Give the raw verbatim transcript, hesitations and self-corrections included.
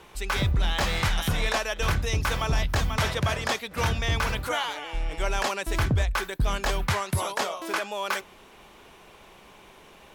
and get blinded. I see a lot of dope things in my life, but your body make a grown man wanna cry. And girl, I wanna take you back to the condo pronto, to the morning.